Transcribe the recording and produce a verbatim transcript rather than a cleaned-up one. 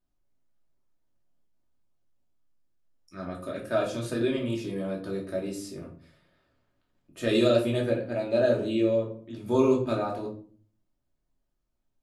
No, ma co- è caro, ci sono stati due miei amici che mi hanno detto che è carissimo. Cioè io alla fine per, per andare a Rio il volo l'ho pagato